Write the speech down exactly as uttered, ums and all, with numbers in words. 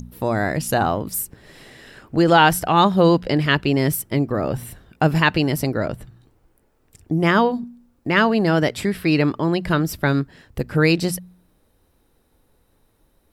for ourselves. We lost all hope and happiness and growth, of happiness and growth. Now, now we know that true freedom only comes from the courageous